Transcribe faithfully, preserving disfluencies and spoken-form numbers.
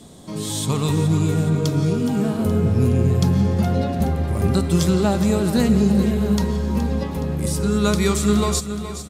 Solo mía, mía, mía, cuando tus labios de niña, mis labios los...